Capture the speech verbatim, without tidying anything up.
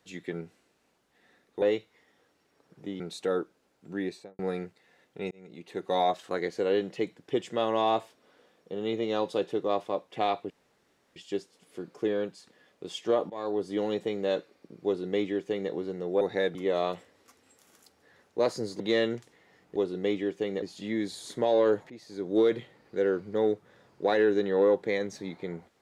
you can go away. You can start reassembling anything that you took off. Like I said, I didn't take the pitch mount off, and anything else I took off up top was just for clearance. The strut bar was the only thing that was a major thing that was in the way. Go ahead, the uh, lessons again was a major thing that is to use smaller pieces of wood that are no wider than your oil pan, so you can